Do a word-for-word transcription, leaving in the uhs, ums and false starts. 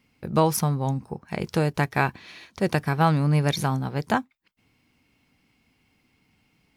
bol som vonku. Hej, to je taká, to je taká veľmi univerzálna veta.